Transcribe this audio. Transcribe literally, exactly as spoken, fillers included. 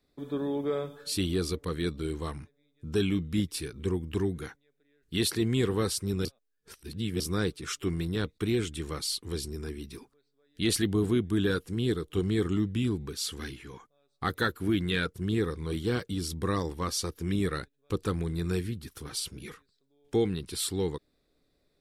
друга. Сие заповедую вам, да любите друг друга. Если мир вас ненавидит, знайте, что меня прежде вас возненавидел. Если бы вы были от мира, то мир любил бы свое. А как вы не от мира, но я избрал вас от мира, потому ненавидит вас мир. Помните слово,